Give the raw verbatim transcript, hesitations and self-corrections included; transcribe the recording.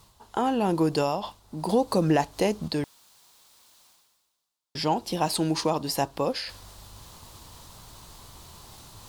Un lingot d'or, gros comme la tête de Jean, tira son mouchoir de sa poche